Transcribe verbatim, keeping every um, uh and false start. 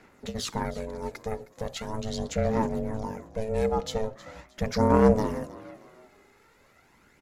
describing like the, the challenges that you have in your life, being able to, to draw on that